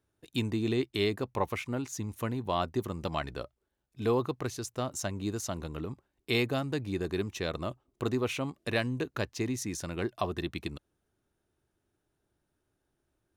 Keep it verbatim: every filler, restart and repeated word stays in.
ഇന്ത്യയിലെ ഏക professional symphony വാദ്യവൃന്ദമാണിത്. ലോകപ്രശസ്ത സംഗീതസംഘങ്ങളും ഏകാന്തഗീതകരും ചേർന്ന് പ്രതിവർഷം രണ്ട് കച്ചേരി സീസണുകൾ അവതരിപ്പിക്കുന്നു.